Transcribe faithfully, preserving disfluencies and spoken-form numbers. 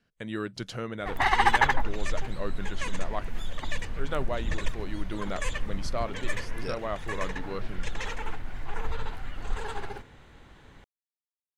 and you're determined at it, the amount of doors that can open just from that. Like, there's no way you would have thought you were doing that when you started this. There's yeah. no way I thought I'd be working